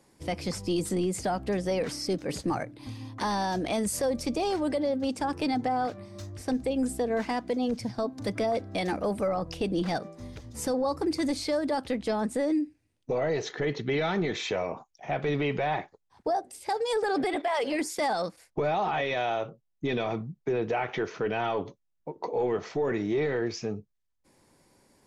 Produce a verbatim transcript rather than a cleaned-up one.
Infectious disease doctors, they are super smart. Um, and so today we're going to be talking about some things that are happening to help the gut and our overall kidney health. So welcome to the show, Doctor Johnson. Lori, it's great to be on your show. Happy to be back. Well, tell me a little bit about yourself. Well, I, uh, you know, I've been a doctor for now over forty years, and